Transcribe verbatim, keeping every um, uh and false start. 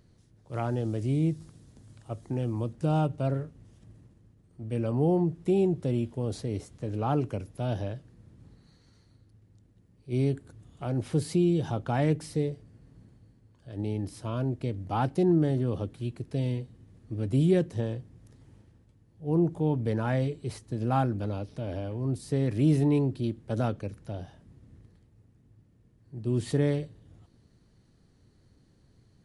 कुरान मजीद अपने मुद्दा पर बिलमूम तीन तरीक़ों से इस्तिदलाल करता है। एक अनफुसी हक़ाइक़ से, यानी इंसान के बातिन में जो हकीकतें वदीयत हैं उनको बिनाए इस्तिदलाल बनाता है, उनसे रीज़निंग की पैदा करता है। दूसरे